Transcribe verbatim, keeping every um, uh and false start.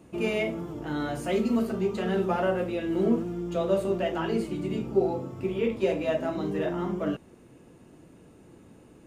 के सईदी मुसद्दिक चैनल बारह रबीउल नूर चौदह सौ तैतालीस हिजरी को क्रिएट किया गया था मंजर आम पर।